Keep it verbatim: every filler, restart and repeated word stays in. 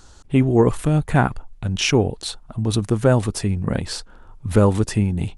He wore a fur cap and shorts and was of the Velveteen race, Velveteeni.